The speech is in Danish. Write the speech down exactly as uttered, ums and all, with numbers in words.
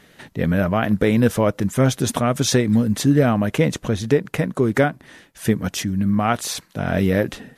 Dermed er vejen banet for, at den første straffesag mod en tidligere amerikansk præsident kan gå i gang femogtyvende marts. Der er i alt